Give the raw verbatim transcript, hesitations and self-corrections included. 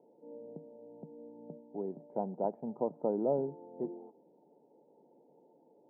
With transaction costs so low, it's